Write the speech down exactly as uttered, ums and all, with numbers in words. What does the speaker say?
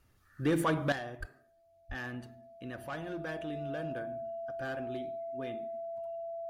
They fight back, and in a final battle in London, apparently win.